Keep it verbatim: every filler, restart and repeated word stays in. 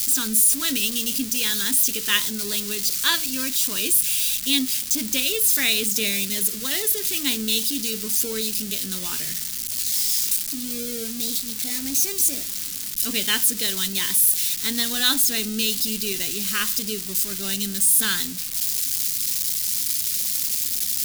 on swimming, and you can D M us to get that in the language of your choice. And today's phrase, Darian, is, what is the thing I make you do before you can get in the water? You make me put on my swimsuit. Okay, that's a good one, yes. And then what else do I make you do that you have to do before going in the sun?